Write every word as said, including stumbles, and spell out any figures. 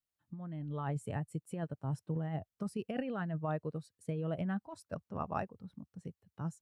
monenlaisia, että sitten sieltä taas tulee tosi erilainen vaikutus. Se ei ole enää kosteuttava vaikutus, mutta sitten taas